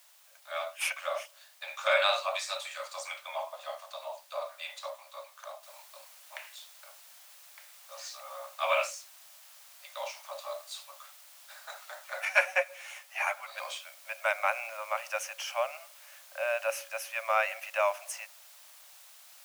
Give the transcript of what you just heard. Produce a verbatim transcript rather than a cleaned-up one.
Ja, klar. In Köln also habe ich es natürlich öfters mitgemacht, weil ich einfach dann auch da gelebt habe und dann klar, dann, dann, und ja. Das, äh, aber das liegt auch schon ein paar Tage zurück. Ja gut, mit, mit meinem Mann so mache ich das jetzt schon, äh, dass, dass wir mal irgendwie da auf den C